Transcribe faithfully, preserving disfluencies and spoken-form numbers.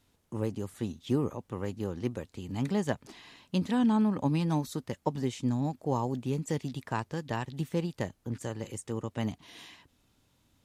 Radio Free Europe, Radio Liberty în engleză, intră în anul o mie nouă sute optzeci și nouă cu o audiență ridicată, dar diferită în țările est-europene.